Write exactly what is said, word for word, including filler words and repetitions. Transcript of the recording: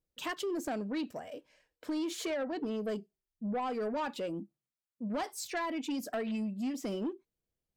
catching this on replay, please share with me, like, while you're watching, what strategies are you using